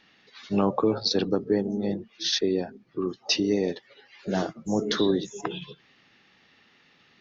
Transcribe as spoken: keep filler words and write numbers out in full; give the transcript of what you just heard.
nuko zerubabeli mwene sheyalutiyeli na mutuya